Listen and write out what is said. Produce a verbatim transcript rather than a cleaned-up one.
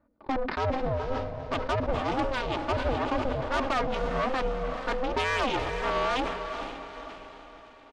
คนเข้าหัวแต่เข้าหัวได้ยังไงอ่ะเข้าหัวเข้าหัวเข้าตอนเห็นหัวมันมันไม่ได้อ่ะ